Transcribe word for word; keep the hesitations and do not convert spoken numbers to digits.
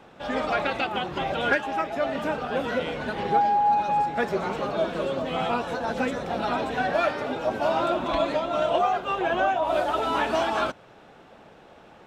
开始上球，你唱，开始啊，可以。喂，好多人了。